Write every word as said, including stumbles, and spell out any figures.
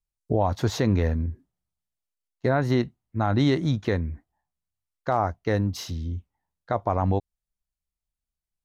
哇出宣言，今仔日若你的意见甲坚持，甲别人无。